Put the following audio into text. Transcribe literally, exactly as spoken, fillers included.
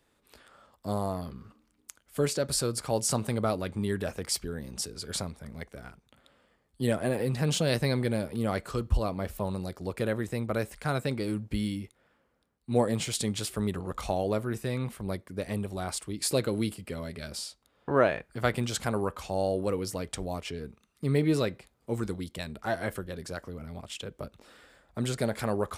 Um, first episode's called something about like near-death experiences or something like that. You know, and intentionally, I think I'm gonna, you know, I could pull out my phone and like look at everything, but I th- kind of think it would be more interesting just for me to recall everything from like the end of last week. So like a week ago, I guess. Right. If I can just kind of recall what it was like to watch it. You know, maybe it's like over the weekend. I, I forget exactly when I watched it, but I'm just going to kind of recall